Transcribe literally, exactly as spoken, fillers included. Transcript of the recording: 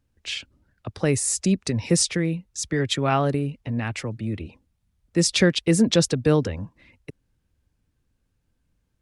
a place steeped in history, spirituality, and natural beauty. This church isn't just a building.